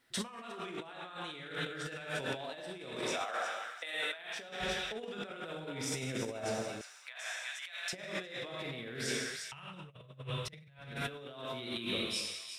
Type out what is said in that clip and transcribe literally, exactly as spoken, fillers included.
Tomorrow night we'll be live on the air, Thursday Night Football, as we always are. And the matchup, a little bit better than what we've seen here the last couple of weeks. You got Tampa Bay Buccaneers on the road taking on the Philadelphia Eagles.